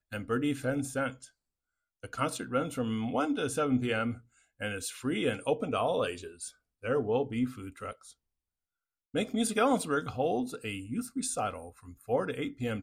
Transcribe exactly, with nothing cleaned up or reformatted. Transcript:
and Birdie Fen Cent. The concert runs from one to seven p m and is free and open to all ages. There will be food trucks. Make Music Ellensburg holds a youth recital from four to eight p m